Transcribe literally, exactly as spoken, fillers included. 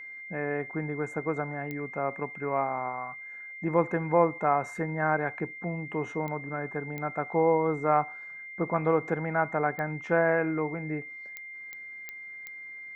e quindi questa cosa mi aiuta proprio a di volta in volta a segnare a che punto sono di una determinata cosa, poi quando l'ho terminata la cancello, quindi